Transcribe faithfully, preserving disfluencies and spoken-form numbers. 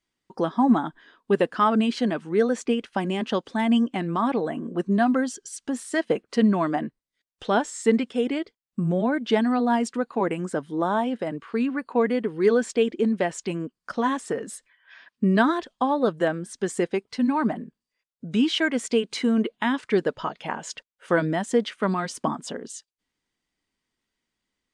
Oklahoma with a combination of real estate financial planning and modeling with numbers specific to Norman, plus syndicated, more generalized recordings of live and pre-recorded real estate investing classes, not all of them specific to Norman. Be sure to stay tuned after the podcast for a message from our sponsors.